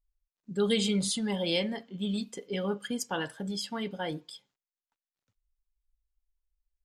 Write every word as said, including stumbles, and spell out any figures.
D'origine sumérienne, Lilith est reprise par la tradition hébraïque.